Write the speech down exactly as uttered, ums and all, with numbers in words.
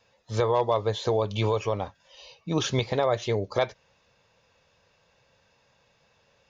zawołała wesoło dziwożona i uśmiechnęła się ukradkiem